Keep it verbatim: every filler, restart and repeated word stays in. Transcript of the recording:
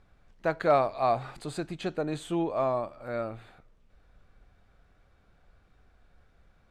Tak a, a co se týče tenisu, a, a